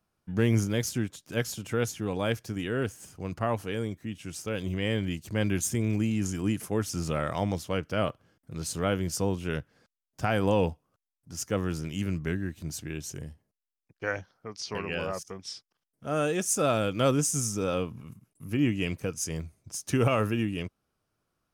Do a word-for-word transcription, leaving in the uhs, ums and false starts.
brings an extra extraterrestrial life to the Earth. When powerful alien creatures threaten humanity, Commander Sing Lee's elite forces are almost wiped out, and the surviving soldier Tai Lo discovers an even bigger conspiracy. Okay, that's sort I of guess. what happens. Uh, it's uh no, this is a video game cutscene. It's a two-hour video game.